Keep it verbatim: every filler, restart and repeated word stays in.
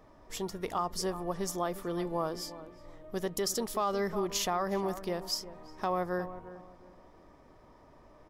to the opposite of what his life really was, with a distant father who would shower him with gifts. However,